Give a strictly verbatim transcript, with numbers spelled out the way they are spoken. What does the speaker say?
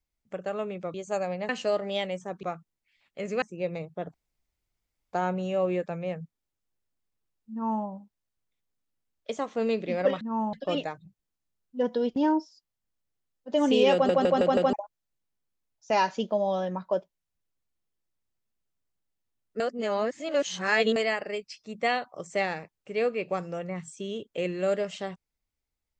despertarlo a mi papá. Y esa también, yo dormía en esa pipa. Encima sí que me despertaba mi obvio también. No, Esa fue mi y primer fue, no, tuvi- mascota. ¿lo tuviste niños? No tengo ni Sí, idea lo, cuánto, to- cuánto, to- cuánto, to- cuánto, o sea, así como de mascota. no, no, ese no, ya era re chiquita, o sea, creo que cuando nací el loro ya